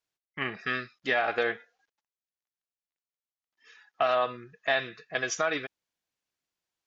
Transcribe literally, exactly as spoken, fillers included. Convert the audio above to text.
Hmm. Yeah, they're um and and it's not even